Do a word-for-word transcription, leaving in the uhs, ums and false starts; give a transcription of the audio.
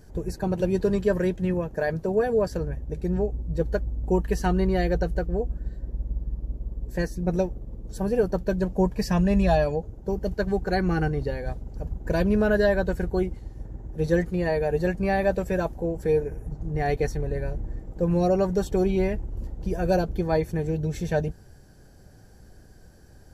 तो इसका मतलब ये तो नहीं कि अब रेप नहीं हुआ, क्राइम तो हुआ है वो असल में, लेकिन वो जब तक कोर्ट के सामने नहीं आएगा तब तक वो फैसले, मतलब समझ रहे हो, तब तक जब कोर्ट के सामने नहीं आया वो, तो तब तक वो क्राइम माना नहीं जाएगा। अब क्राइम नहीं माना जाएगा तो फिर कोई रिजल्ट नहीं आएगा, रिजल्ट नहीं आएगा तो फिर आपको फिर न्याय कैसे मिलेगा। तो मोरल ऑफ द स्टोरी ये है कि अगर आपकी वाइफ ने जो दूसरी शादी